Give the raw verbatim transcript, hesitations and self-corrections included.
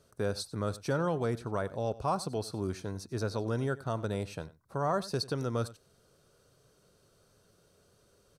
this, the most general way to write all possible solutions is as a linear combination. For our system, the most